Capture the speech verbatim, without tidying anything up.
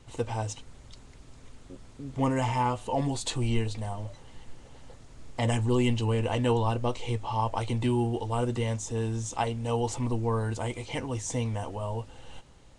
for the past one and a half, almost two years now. And I've really enjoyed it. I know a lot about K-pop. I can do a lot of the dances. I know some of the words. I, I can't really sing that well.